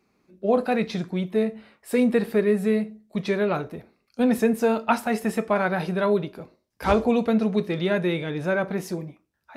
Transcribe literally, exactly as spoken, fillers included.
oricare circuite să interfereze cu celelalte. În esență, asta este separarea hidraulică. Calculul pentru butelia de egalizare a presiunii.